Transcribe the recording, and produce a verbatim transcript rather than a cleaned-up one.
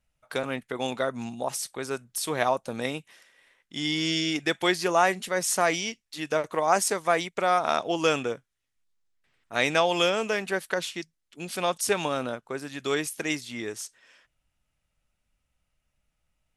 bacana, a gente pegou um lugar, nossa, coisa surreal também. E depois de lá a gente vai sair de, da Croácia, vai ir para Holanda. Aí na Holanda a gente vai ficar acho que um final de semana, coisa de dois, três dias.